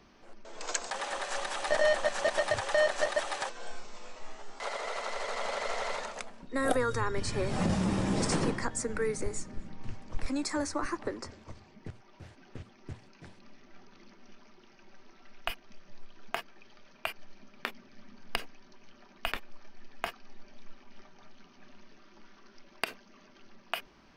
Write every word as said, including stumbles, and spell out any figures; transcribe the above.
No real damage here, just a few cuts and bruises. Can you tell us what happened?